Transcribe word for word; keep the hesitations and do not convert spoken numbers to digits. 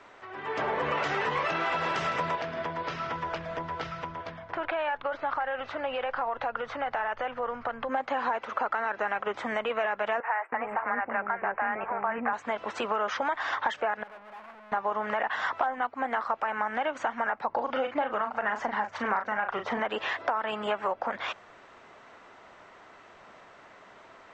Թուրքիայի արտգործնախարարությունը երեք հաղորդագրություն է տարածել, որում պնդում է, թե հայ-թուրքական արձանագրությունների վերաբերյալ Հայաստանի սահմանադրական դատարանի հունվարի տասներկուսի որոշումը հաշվի առնելով նավորումները պարունակում է նախապայմանները սահմանափակող դրույթներ, որոնք վնաս են հասցնում արձանագրությունների տարրին եւ ոգուն։